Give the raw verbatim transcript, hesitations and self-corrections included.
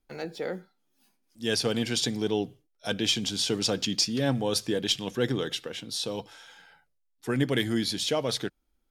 manager. Yeah, so an interesting little addition to server-side G T M was the addition of regular expressions. So for anybody who uses JavaScript,